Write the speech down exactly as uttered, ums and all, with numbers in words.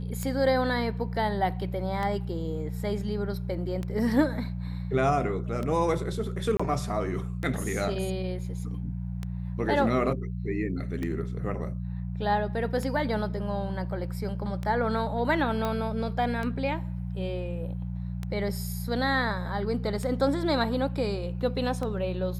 Sí duré una época en la que tenía de que seis libros pendientes. Claro, claro. No, eso, eso, es- eso es lo más sabio, en realidad. Sí, sí, sí. Porque si Pero, no, de verdad, te, te llenas de libros, es verdad. claro, pero pues igual yo no tengo una colección como tal, o no, o bueno, no, no, no tan amplia, eh, pero es- suena algo interesante. Entonces me imagino que, ¿qué opinas sobre los